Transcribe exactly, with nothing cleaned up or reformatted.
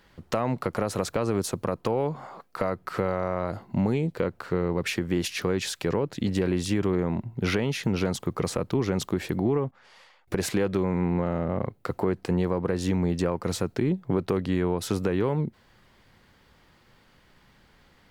Там как раз рассказывается про то, как мы, как вообще весь человеческий род, идеализируем женщин, женскую красоту, женскую фигуру, преследуем какой-то невообразимый идеал красоты, в итоге его создаем.